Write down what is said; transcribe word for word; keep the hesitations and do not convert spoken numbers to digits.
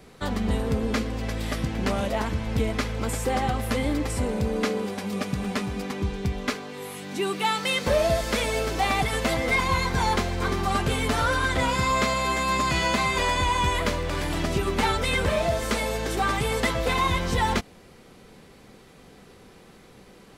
I knew what I get myself into. You got me breathing better than ever. I'm walking on air. You got me racing, trying to catch up.